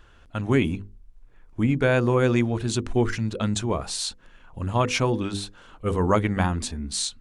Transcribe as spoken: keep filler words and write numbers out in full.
And we, we bear loyally what is apportioned unto us, on hard shoulders over rugged mountains.